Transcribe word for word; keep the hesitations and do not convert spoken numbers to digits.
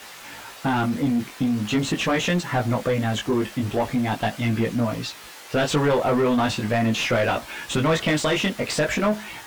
um, in, in gym situations have not been as good in blocking out that ambient noise. So that's a real a real nice advantage straight up. So noise cancellation, exceptional.